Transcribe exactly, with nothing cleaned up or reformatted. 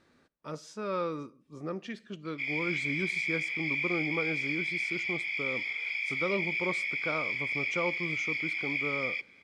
Аз а, знам, че искаш да говориш за ю си си, аз искам да обърна внимание за ю си си. Всъщност а, зададох въпроса така в началото, защото искам да